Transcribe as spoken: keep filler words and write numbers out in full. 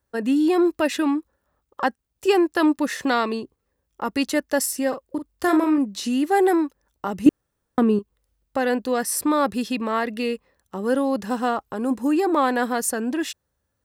मदीयं पशुम् अत्यन्तं पुष्णामि, अपि च तस्य उत्तमं जीवनम् अभिलषामि, परन्तु अस्माभिः मार्गे अवरोधः अनुभूयमानः सन्दृश्यते।